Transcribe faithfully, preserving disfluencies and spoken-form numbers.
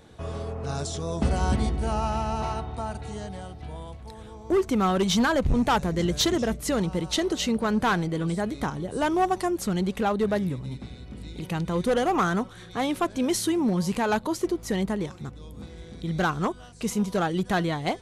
La sovranità appartiene al popolo. Ultima originale puntata delle celebrazioni per i centocinquanta anni dell'Unità d'Italia, la nuova canzone di Claudio Baglioni. Il cantautore romano ha infatti messo in musica la Costituzione italiana. Il brano, che si intitola L'Italia è,